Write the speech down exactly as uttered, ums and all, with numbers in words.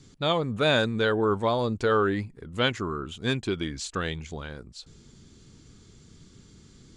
Now and then there were voluntary adventurers into these strange lands.